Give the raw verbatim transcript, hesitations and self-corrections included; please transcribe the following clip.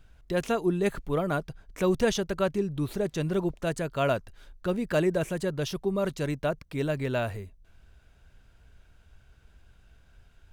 त्याचा उल्लेख पुराणात चौथ्या शतकातील दुसऱ्या चंद्रगुप्ताच्या काळात कवी कालिदासाच्या दशकुमार चरितात केला गेला आहे.